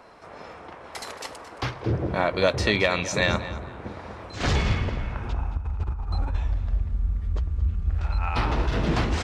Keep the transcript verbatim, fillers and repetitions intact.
Alright, we got two guns now.